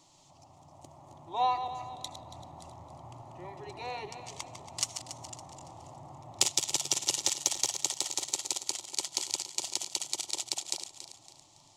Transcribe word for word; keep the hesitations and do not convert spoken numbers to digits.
Locked. Doing pretty good.